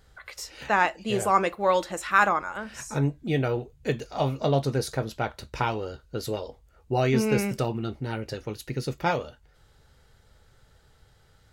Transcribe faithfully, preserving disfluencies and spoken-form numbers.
that the yeah. Islamic world has had on us. And, you know, it, a, a lot of this comes back to power as well. Why is mm. this the dominant narrative? Well, it's because of power.